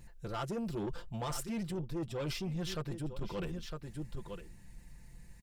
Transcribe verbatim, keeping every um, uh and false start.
রাজেন্দ্র মাস্কির যুদ্ধে জয়সিংহের সাথে যুদ্ধ করেন সাথে যুদ্ধ করেন